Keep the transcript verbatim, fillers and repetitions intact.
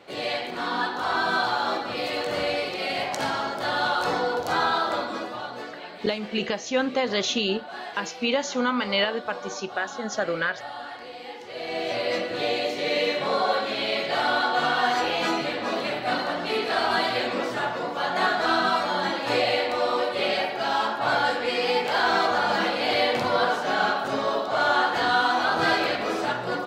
La implicació entesa així aspira a ser una manera de participar sense adonar-se.